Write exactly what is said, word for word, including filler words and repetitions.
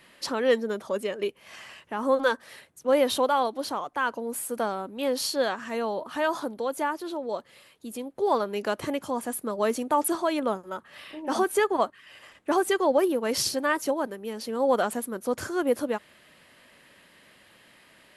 常认真的投简历。然后呢，我也收到了不少大公司的面试，还有还有很多家，就是我已经过了那个 technical assessment， 我已经到最后一轮了，然后结果，然后结果我以为十拿九稳的面试，因为我的 assessment 做特别特别。